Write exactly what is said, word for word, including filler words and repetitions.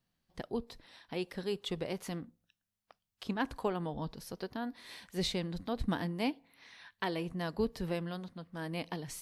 הטעות העיקרית שבעצם כמעט כל המורות עושות אותן, זה שהן נותנות מענה על ההתנהגות, והן לא נותנות מענה על הסיבה.